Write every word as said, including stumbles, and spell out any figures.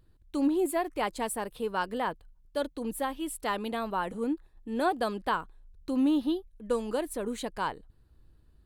तुम्ही जर त्याच्यासारखे वागलात तर तुमचाही स्टॅमिना वाढून न दमता तुम्हीही डोंगर चढू शकाल.